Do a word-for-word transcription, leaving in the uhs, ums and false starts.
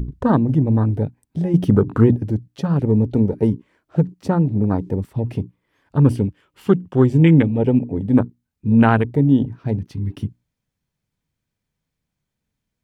ꯍꯞꯇꯥ ꯑꯃꯒꯤ ꯃꯃꯥꯡꯗ ꯂꯩꯈꯤꯕ ꯕ꯭ꯔꯦꯗ ꯑꯗꯨ ꯆꯥꯔꯕ ꯃꯇꯨꯡꯗ ꯑꯩ ꯍꯛꯆꯥꯡ ꯅꯨꯡꯉꯥꯏꯇꯕ ꯐꯥꯎꯈꯤ ꯑꯃꯁꯨꯡ ꯐꯨꯗ ꯄꯣꯏꯖꯅꯤꯡꯅ ꯃꯔꯝ ꯑꯣꯏꯗꯨꯅ ꯅꯥꯔꯛꯀꯅꯤ ꯍꯥꯏꯅ ꯆꯤꯡꯅꯈꯤ꯫